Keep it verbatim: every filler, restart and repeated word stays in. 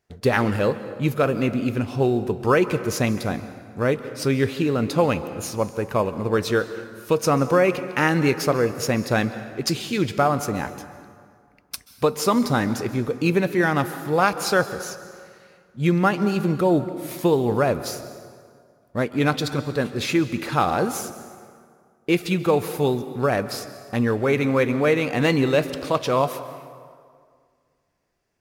Downhill, you've got to maybe even hold the brake at the same time, right? So you're heel and toeing. This is what they call it. In other words, your foot's on the brake and the accelerator at the same time. It's a huge balancing act. But sometimes, if you've, even if you're on a flat surface, you mightn't even go full revs, right? You're not just going to put down the shoe, because if you go full revs and you're waiting, waiting, waiting, and then you lift, clutch off,